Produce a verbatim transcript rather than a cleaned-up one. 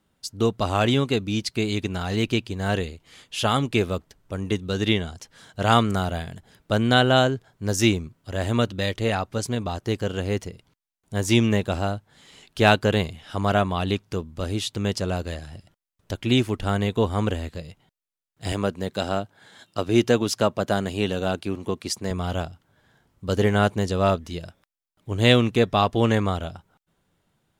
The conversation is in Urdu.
دو پہاڑیوں کے بیچ کے ایک نالے کے کنارے شام کے وقت پنڈت بدری ناتھ، رام نارائن، پنا لال، نظیم اور احمد بیٹھے آپس میں باتیں کر رہے تھے۔ نظیم نے کہا، کیا کریں، ہمارا مالک تو بہشت میں چلا گیا ہے، تکلیف اٹھانے کو ہم رہ گئے۔ احمد نے کہا، ابھی تک اس کا پتہ نہیں لگا کہ ان کو کس نے مارا۔ بدری ناتھ نے جواب دیا، انہیں ان کے پاپوں نے مارا۔